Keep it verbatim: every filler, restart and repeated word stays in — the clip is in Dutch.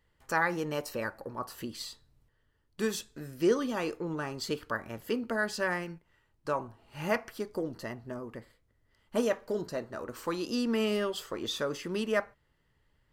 Taar je netwerk om advies. Dus wil jij online zichtbaar en vindbaar zijn, dan heb je content nodig. He, je hebt content nodig voor je e-mails, voor je social media.